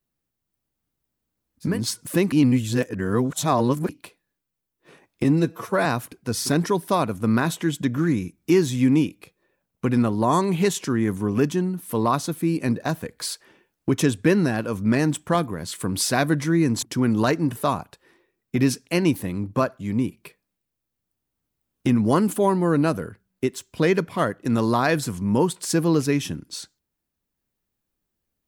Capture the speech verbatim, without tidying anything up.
Mens thinking week. In the craft, the central thought of the master's degree is unique, but in the long history of religion, philosophy, and ethics, which has been that of man's progress from savagery and to enlightened thought, it is anything but unique. In one form or another, it's played a part in the lives of most civilizations.